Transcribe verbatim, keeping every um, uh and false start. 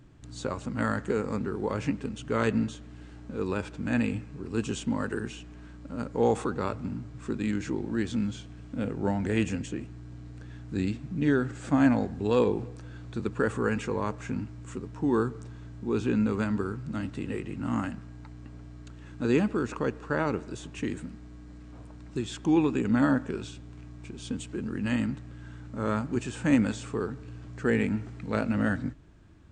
South America, under Washington's guidance, uh, left many religious martyrs, uh, all forgotten for the usual reasons, uh, wrong agency. The near final blow to the preferential option for the poor was in November nineteen eighty-nine. Now, the emperor is quite proud of this achievement. The School of the Americas, which has since been renamed, uh, which is famous for training Latin American